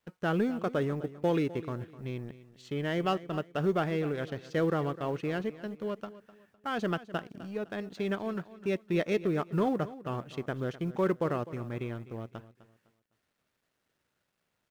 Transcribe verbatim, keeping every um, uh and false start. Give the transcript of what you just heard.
Pitää lynkata jonkun poliitikon, niin siinä ei välttämättä hyvä heilu ja se seuraava kausi jää sitten tuota pääsemättä, joten siinä on tiettyjä etuja noudattaa sitä myöskin korporaatiomedian tuota